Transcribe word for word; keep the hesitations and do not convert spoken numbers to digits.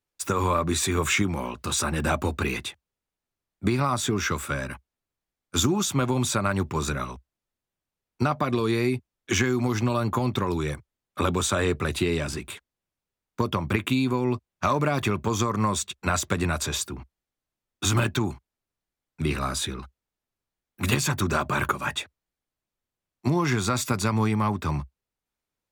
Z toho, aby si ho všimol, to sa nedá poprieť. Vyhlásil šofér. S úsmevom sa na ňu pozrel. Napadlo jej, že ju možno len kontroluje, lebo sa jej pletie jazyk. Potom prikývol a obrátil pozornosť naspäť na cestu. Sme tu, vyhlásil. Kde sa tu dá parkovať? Môže zastať za mojím autom.